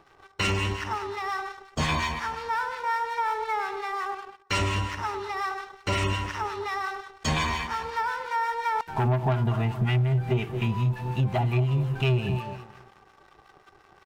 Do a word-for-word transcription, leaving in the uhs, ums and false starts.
Como cuando ves memes de Piggy y dale like.